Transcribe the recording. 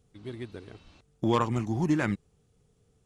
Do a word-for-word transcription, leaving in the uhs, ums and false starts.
كبير جدا يعني. ورغم الجهود الأمنية